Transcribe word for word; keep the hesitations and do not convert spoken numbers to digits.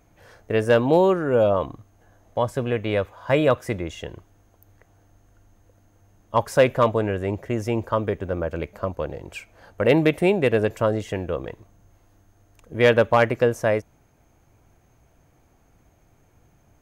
there is a more um, possibility of high oxidation. Oxide component is increasing compared to the metallic component, but in between there is a transition domain where the particle size